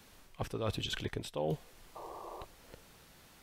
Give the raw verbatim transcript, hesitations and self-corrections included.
After that, you just click install.